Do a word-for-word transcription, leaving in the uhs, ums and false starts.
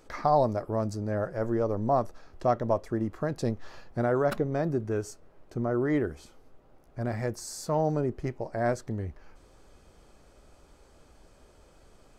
column that runs in there every other month talking about three D printing, and I recommended this to my readers. And I had so many people asking me,